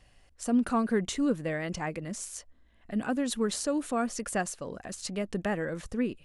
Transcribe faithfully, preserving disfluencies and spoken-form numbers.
Some conquered two of their antagonists, and others were so far successful as to get the better of three.